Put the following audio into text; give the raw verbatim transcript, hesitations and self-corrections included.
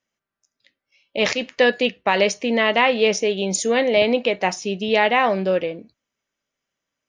Egiptotik Palestinara ihes egin zuen lehenik eta Siriara ondoren.